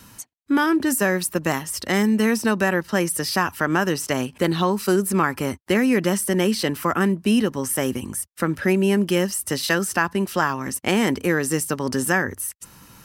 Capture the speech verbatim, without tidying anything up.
Mom deserves the best, and there's no better place to shop for Mother's Day than Whole Foods Market. They're your destination for unbeatable savings, from premium gifts to show-stopping flowers and irresistible desserts.